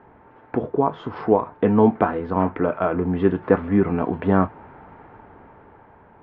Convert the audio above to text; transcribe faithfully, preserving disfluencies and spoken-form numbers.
Pourquoi ce choix et non par exemple euh, le musée de Tervuren ou bien